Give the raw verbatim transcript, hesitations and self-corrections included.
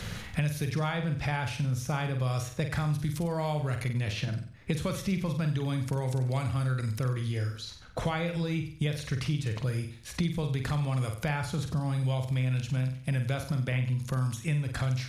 And it's the drive and passion inside of us that comes before all recognition. It's what Stifel's been doing for over one hundred thirty years. Quietly, yet strategically, Stifel's become one of the fastest growing wealth management and investment banking firms in the country.